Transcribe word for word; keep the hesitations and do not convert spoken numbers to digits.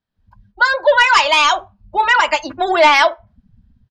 มึงกูไม่ไหวแล้วกูไม่ไหวกับอีปุ้ยแล้ว